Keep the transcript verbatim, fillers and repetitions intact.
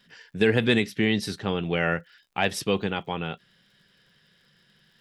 there have been experiences, Cohen, where I've spoken up on a